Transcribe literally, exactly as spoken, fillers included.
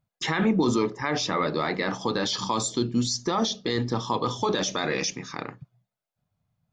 کمی بزرگتر شود و اگر خودش خواست و دوست داشت به انتخاب خودش برایش میخرم.